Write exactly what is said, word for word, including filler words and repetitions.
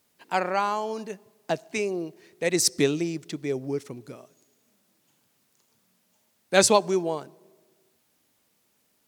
around a thing that is believed to be a word from God. That's what we want.